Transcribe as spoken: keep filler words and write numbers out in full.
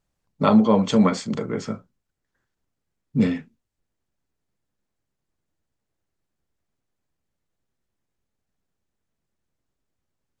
나무가 엄청 많습니다. 그래서, 네.